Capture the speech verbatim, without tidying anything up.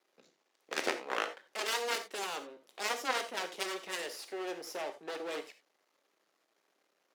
And I liked, um, I also liked how Kenny kind of screwed himself midway through.